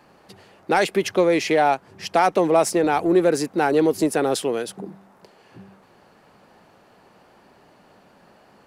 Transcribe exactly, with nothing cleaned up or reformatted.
Najšpičkovejšia štátom vlastnená univerzitná nemocnica na Slovensku.